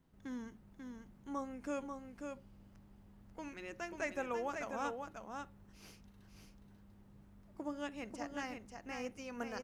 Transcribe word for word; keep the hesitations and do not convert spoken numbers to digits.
อืมอืมมึงคือมึงคือกูไม่ได้ตั้งใจจะรู้แต่ว่าแต่ว่ากูเพิ่งเห็นแชทในในไอจีมันอะ